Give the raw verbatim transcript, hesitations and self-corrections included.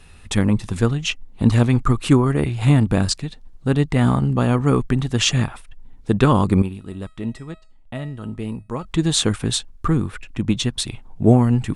Returning to the village, and having procured a hand-basket, let it down by a rope into the shaft. The dog immediately leapt into it, and on being brought to the surface, proved to be Gypsy, worn to